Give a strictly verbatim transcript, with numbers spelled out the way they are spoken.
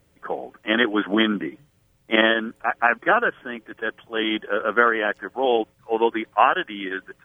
cold, and it was windy. And I, I've got to think that that played a, a very active role, although the oddity is that